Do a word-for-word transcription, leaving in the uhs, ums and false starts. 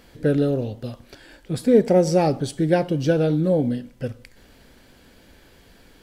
per l'Europa. Lo stile Transalp è spiegato già dal nome, per